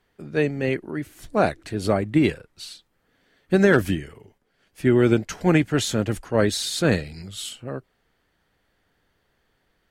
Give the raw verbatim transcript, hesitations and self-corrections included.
they may reflect his ideas. In their view, fewer than twenty percent of Christ's sayings are